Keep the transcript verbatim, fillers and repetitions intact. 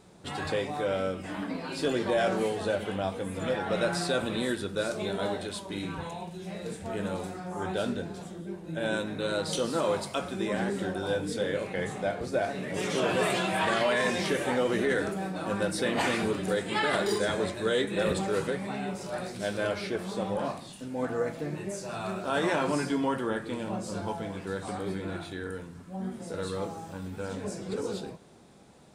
To take uh, silly dad roles after Malcolm in the Middle, but that's seven years of that, and I would just be, you know, redundant. And uh, so no, it's up to the actor to then say, okay, that was that. Now I am shifting over here, and that same thing with Breaking Bad. That was great, that was terrific, and now shift somewhere else. And more directing? Uh, yeah, I want to do more directing. I'm, I'm hoping to direct a movie next year and that I wrote, and uh, so we'll see.